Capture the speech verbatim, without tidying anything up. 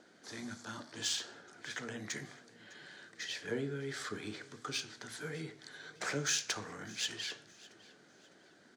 thing about this little engine, which is very, very free because of the very close tolerances